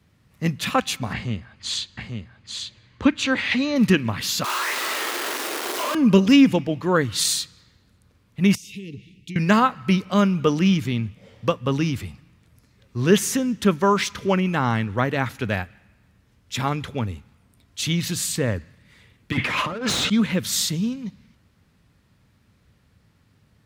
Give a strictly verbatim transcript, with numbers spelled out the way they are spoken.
and touch my hands. Hands. Put your hand in my side. Unbelievable grace. And he said, do not be unbelieving, but believing. Listen to verse twenty-nine right after that. John twenty. Jesus said, because you have seen,